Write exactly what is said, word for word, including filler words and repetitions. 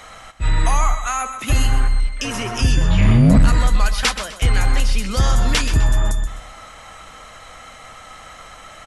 R I P Eazy-E. I love my chopper and I think she love me.